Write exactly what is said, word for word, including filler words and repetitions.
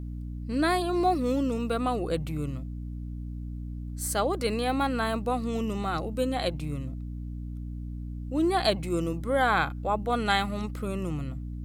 Nan mmɔho num bɛma wo aduonu. Sa wo de nneɛma nan bɔ ho num a wobenya aduonu. Wunya aduonu bere a wabɔ nan ho mprenum no.